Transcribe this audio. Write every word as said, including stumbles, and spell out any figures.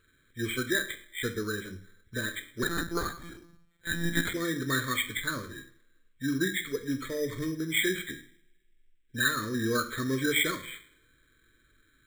You forget, said the raven, that when I brought you, and you declined my hospitality, you reached what you call home in safety. Now you are come of yourself.